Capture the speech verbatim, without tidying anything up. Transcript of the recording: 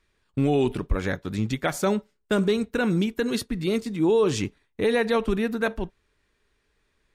Um outro projeto de indicação também tramita no expediente de hoje. Ele é de autoria do deputado